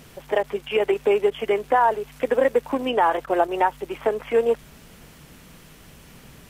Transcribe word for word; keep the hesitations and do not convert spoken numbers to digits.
la strategia dei paesi occidentali che dovrebbe culminare con la minaccia di sanzioni